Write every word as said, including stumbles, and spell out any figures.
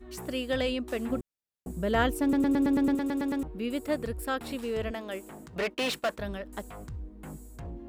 സ്ത്രീകളെയും പെൺകുട്ടികളെയും ബലാത്സംഗം വിവിധ ദൃക്സാക്ഷി വിവരണങ്ങൾ ബ്രിട്ടീഷ് പത്രങ്ങൾ